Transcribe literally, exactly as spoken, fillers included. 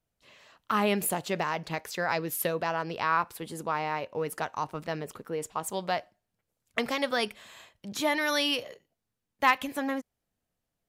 I am such a bad texter. I was so bad on the apps, which is why I always got off of them as quickly as possible. But I'm kind of like, generally, that can sometimes